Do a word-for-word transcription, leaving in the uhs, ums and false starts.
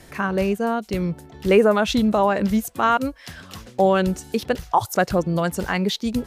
K-Laser, dem Lasermaschinenbauer in Wiesbaden. Und ich bin auch zwanzig neunzehn eingestiegen